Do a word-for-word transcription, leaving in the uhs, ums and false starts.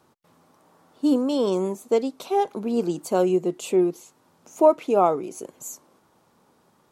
He means that he can't really tell you the truth for P R reasons.